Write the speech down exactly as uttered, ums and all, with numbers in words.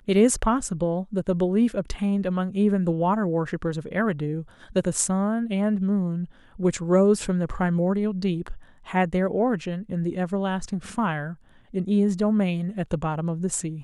It is possible that the belief obtained among even the water worshippers of Eridu that the sun and moon, which rose from the primordial deep, had their origin in the everlasting fire in Ea's domain at the bottom of the sea.